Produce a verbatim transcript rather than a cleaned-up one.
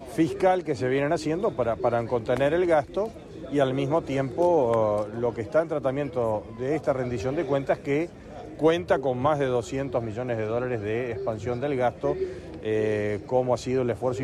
fiscal que se vienen haciendo para, para contener el gasto y al mismo tiempo uh, lo que está en tratamiento de esta rendición de cuentas que cuenta con más de doscientos millones de dólares de expansión del gasto, eh, como ha sido el esfuerzo